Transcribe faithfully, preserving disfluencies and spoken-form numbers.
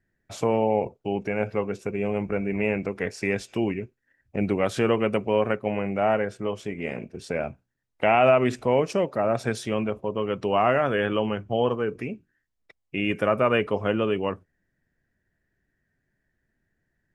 caso tú tienes lo que sería un emprendimiento que sí es tuyo, en tu caso yo lo que te puedo recomendar es lo siguiente, o sea, cada bizcocho, cada sesión de fotos que tú hagas es lo mejor de ti y trata de cogerlo de igual